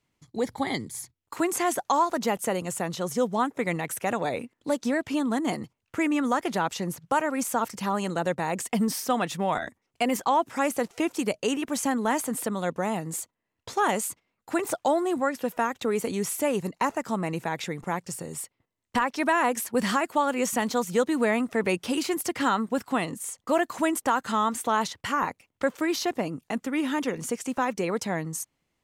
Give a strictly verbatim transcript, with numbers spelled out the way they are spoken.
with Quince. Quince has all the jet-setting essentials you'll want for your next getaway, like European linen, premium luggage options, buttery soft Italian leather bags, and so much more. And is all priced at fifty to eighty percent less than similar brands. Plus, Quince only works with factories that use safe and ethical manufacturing practices. Pack your bags with high-quality essentials you'll be wearing for vacations to come with Quince. Go to quince.com slash pack for free shipping and three sixty-five day returns.